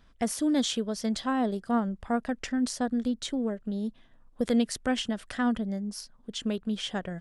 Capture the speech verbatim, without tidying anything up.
As soon as she was entirely gone, Parker turned suddenly toward me with an expression of countenance which made me shudder.